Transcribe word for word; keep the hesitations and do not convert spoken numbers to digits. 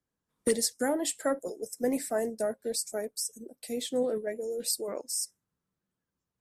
It is brownish-purple with many fine darker stripes and occasional irregular swirls.